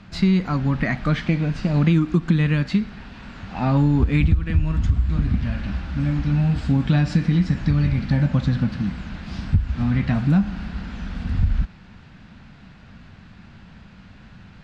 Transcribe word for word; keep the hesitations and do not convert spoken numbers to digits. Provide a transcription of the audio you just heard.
अच्छी आ गोटे एक्वास्टिक अच्छी आ गोटे यूकुलेले अच्छी आउ एठी गोटे मोर छोटो गिटारटा मैंने मतलब मो फोर क्लास से थी सेते बेले गिटारटा परचेज करथली और ये टाबला